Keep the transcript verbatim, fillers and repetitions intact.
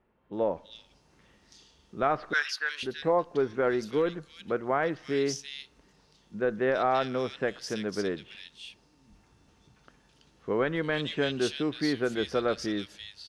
law. Last question, the talk was very good, but why say that there are no sects in the village? For when you mention the Sufis and the Salafis,